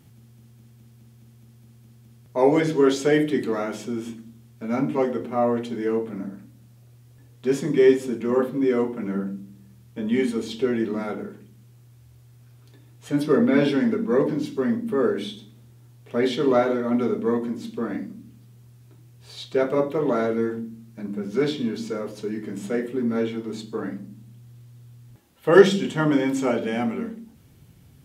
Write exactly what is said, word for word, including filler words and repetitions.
Always wear safety glasses and unplug the power to the opener. Disengage the door from the opener and use a sturdy ladder. Since we're measuring the broken spring first, place your ladder under the broken spring. Step up the ladder and position yourself so you can safely measure the spring. First, determine the inside diameter.